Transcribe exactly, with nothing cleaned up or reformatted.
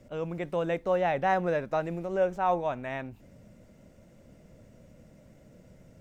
เออมึงเป็นตัวเล็กตัวใหญ่ได้หมดเลยแต่ตอนนี้มึงต้องเลิกเศร้าก่อนแนน